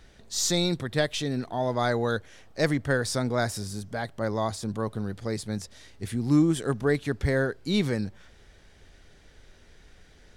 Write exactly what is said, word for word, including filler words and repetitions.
Sane Protection in all of eyewear. Every pair of sunglasses is backed by lost and broken replacements. If you lose or break your pair, even